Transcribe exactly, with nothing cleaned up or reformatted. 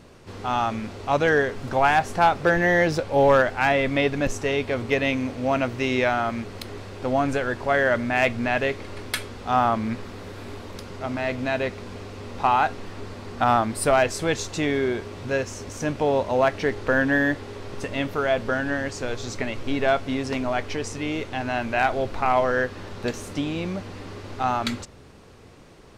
um, other glass top burners, or I made the mistake of getting one of the um, the ones that require a magnetic um, a magnetic pot. Um, so I switched to this simple electric burner. It's an infrared burner, so it's just going to heat up using electricity, and then that will power the steam. Um,